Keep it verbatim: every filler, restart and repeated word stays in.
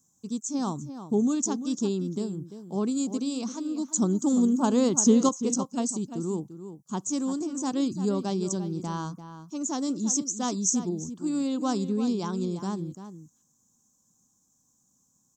일기체험, 보물찾기 게임 등 어린이들이 한국 전통 문화를 즐겁게 접할 수 있도록 다채로운 행사를 이어갈 예정입니다. 행사는 이십사, 이십오 토요일과 일요일 양일간